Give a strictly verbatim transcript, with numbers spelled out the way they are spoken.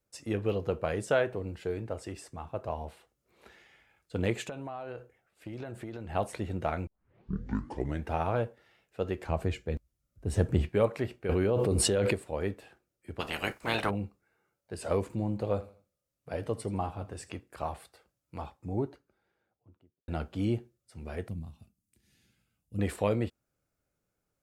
dass ihr wieder dabei seid und schön, dass ich es machen darf. Zunächst einmal vielen, vielen herzlichen Dank für die Kommentare für die Kaffeespende. Das hat mich wirklich berührt und sehr gefreut über die Rückmeldung, das Aufmuntern, weiterzumachen. Das gibt Kraft, macht Mut und gibt Energie zum Weitermachen. Und ich freue mich